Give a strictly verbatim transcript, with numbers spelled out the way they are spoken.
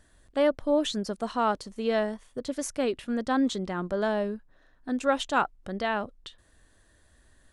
They are portions of the heart of the earth that have escaped from the dungeon down below, and rushed up and out.